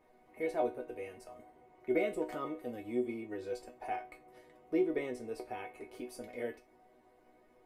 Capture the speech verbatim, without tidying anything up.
Here's how we put the bands on. Your bands will come in the U V resistant pack. Leave your bands in this pack. It keeps them air